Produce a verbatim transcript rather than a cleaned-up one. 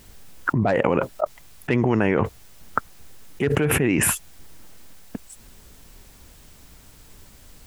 Vaya, ahora tengo una yo. ¿Qué preferís?